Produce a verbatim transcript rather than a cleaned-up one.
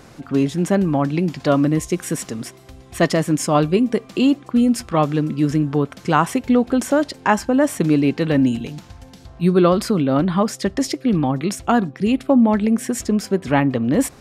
equations and modeling deterministic systems, such as in solving the eight queens problem using both classic local search as well as simulated annealing. You will also learn how statistical models are great for modeling systems with randomness